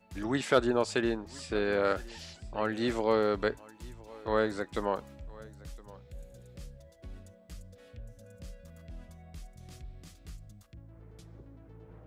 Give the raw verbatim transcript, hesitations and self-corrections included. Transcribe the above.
Louis-Ferdinand Céline, c'est euh, un livre... Euh, bah, ouais, exactement. Ouais, exactement.